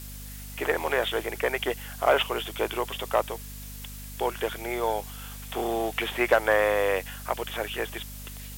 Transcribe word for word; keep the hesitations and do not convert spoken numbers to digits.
Και δεν είναι μόνο η Άσλο, γενικά είναι και άλλες σχολές του κέντρου, όπως το Κάτω Πολυτεχνείο, που κλειστήκαν από τις αρχές της